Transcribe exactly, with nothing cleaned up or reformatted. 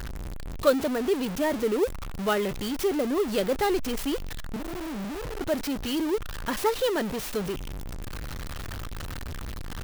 కొంతమంది విద్యార్థులు వాళ్ళ టీచర్లను ఎగతాళి చేసి పరిచే తీరు అసహ్యమనిపిస్తుంది.